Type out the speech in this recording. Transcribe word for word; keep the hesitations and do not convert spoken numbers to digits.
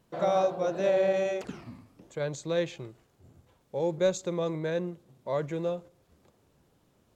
Kalpade. Translation. O best among men, Arjuna,